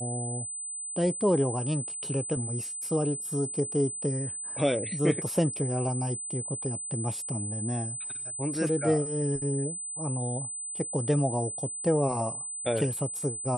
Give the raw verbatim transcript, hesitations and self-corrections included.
の大統領が任期切れても居座り続けていて、はい。ずっと選挙やらないっていうことやってましたんでね。本当でそれすか？で、あの、結構デモが起こっては、警はい。察が